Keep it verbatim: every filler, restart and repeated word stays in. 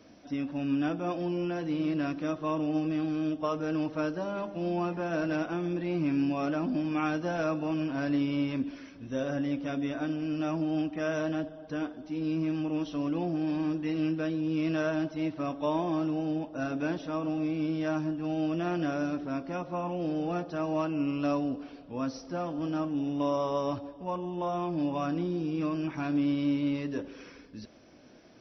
يَأْتِكُمْ نَبَأُ الَّذِينَ كَفَرُوا مِن قَبْلُ فَذَاقُوا وَبَالَ أَمْرِهِمْ وَلَهُمْ عَذَابٌ أَلِيمٌ ذَلِكَ بِأَنَّهُ كَانَت تَّأْتِيهِمْ رُسُلُهُم بِالْبَيِّنَاتِ فَقَالُوا أَبَشَرٌ يَهْدُونَنَا فَكَفَرُوا وَتَوَلَّوْا وَاسْتَغْنَى اللَّهُ ۚ وَاللَّهُ غَنِيٌّ حَمِيدٌ.